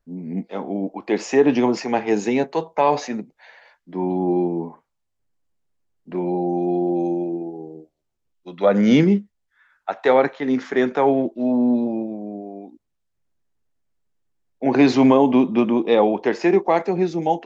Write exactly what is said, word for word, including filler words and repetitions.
O, o terceiro, digamos assim, uma resenha total assim, do, do, do, do anime até a hora que ele enfrenta o, o um resumão do, do, do é o terceiro e o quarto é o resumão